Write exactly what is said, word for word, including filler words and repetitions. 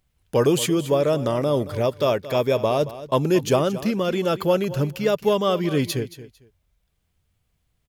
પડોશીઓ દ્વારા નાણાં ઉઘરાવતા અટકાવ્યા બાદ અમને જાનથી મારી નાખવાની ધમકી આપવામાં આવી રહી છે.